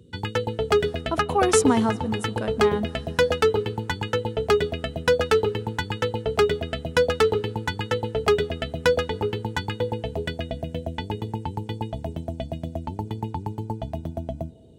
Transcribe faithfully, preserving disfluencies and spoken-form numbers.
Of course, my husband is a good man.